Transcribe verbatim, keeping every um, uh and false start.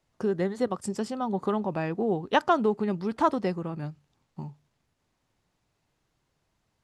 그 냄새 막 진짜 심한 거 그런 거 말고 약간 너 그냥 물 타도 돼 그러면. 어.